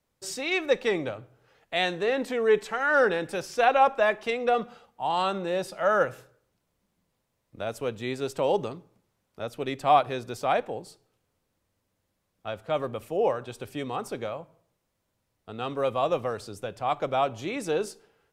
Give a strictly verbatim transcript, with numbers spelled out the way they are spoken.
receive the kingdom, and then to return and to set up that kingdom on this earth. That's what Jesus told them. That's what he taught his disciples. I've covered before, just a few months ago, a number of other verses that talk about Jesus